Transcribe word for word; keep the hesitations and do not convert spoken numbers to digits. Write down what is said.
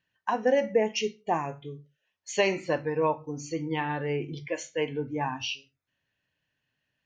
avrebbe accettato, senza però consegnare il castello di Aci.